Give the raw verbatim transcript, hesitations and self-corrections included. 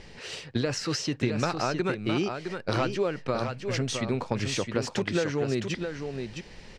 La société la Maagm et Radio Alpa. Radio Alpa. Je me suis donc rendu sur place toute la journée du...